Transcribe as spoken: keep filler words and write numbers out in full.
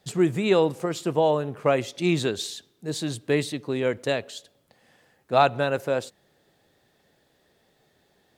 is revealed, first of all, in Christ Jesus. This is basically our text. God manifest